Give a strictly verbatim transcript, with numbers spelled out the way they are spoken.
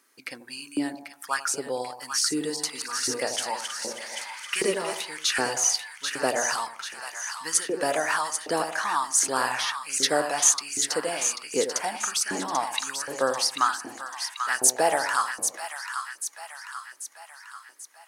convenient, flexible, and suited to your schedule. Get it off your chest with BetterHelp. Visit BetterHelp.com slash HRBesties today to get ten percent off your first month. That's BetterHelp.